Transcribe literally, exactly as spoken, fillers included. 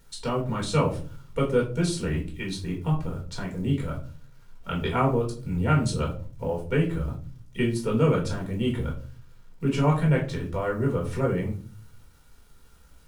Stout myself, but that this lake is the upper Tanganyika, and the Albert Nyanza of Baker is the lower Tanganyika, which are connected by a river flowing